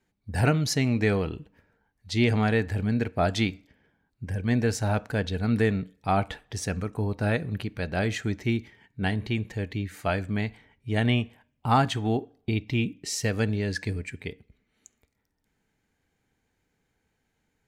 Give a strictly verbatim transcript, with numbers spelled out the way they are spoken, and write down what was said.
धर्म सिंह देओल जी, हमारे धर्मेंद्र पाजी, धर्मेंद्र साहब का जन्मदिन आठ दिसंबर को होता है। उनकी पैदाइश हुई थी उन्नीस सौ पैंतीस में, यानी आज वो सत्तासी इयर्स के हो चुके।